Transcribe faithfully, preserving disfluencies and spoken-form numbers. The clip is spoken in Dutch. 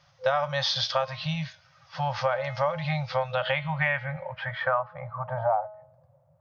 Daarom is de strategie voor vereenvoudiging van de regelgeving op zichzelf een goede zaak.